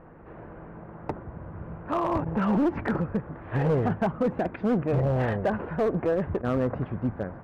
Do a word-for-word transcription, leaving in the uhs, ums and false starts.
Oh, that was good. Hey. That was actually good. Yeah. That felt good. Now I'm going to teach you defense.